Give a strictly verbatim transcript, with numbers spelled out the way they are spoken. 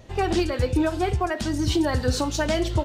avril avec Muriel pour la pesée finale de son challenge pour